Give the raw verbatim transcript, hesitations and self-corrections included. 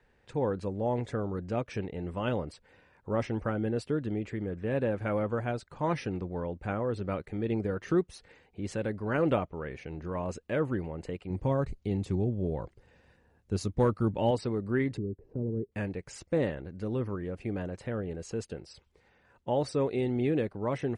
towards a long-term reduction in violence. Russian Prime Minister Dmitry Medvedev, however, has cautioned the world powers about committing their troops. He said a ground operation draws everyone taking part into a war. The support group also agreed to accelerate and expand delivery of humanitarian assistance. Also in Munich, Russian